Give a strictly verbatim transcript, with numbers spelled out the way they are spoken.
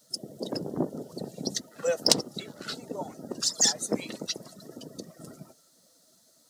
Lift, keep, keep going, nice and easy.